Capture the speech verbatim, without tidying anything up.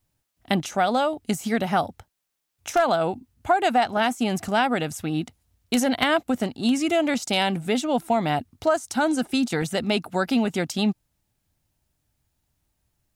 And Trello is here to help. Trello, part of Atlassian's Collaborative Suite, is an app with an easy-to-understand visual format plus tons of features that make working with your team